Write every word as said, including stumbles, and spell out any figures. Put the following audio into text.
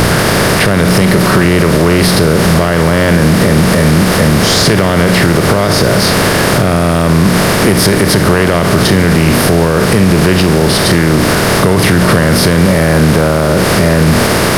trying to think of creative ways to buy land and, and, and, and sit on it through the process. Um, it's, a, it's a great opportunity for individuals to go through Cranston and, uh, and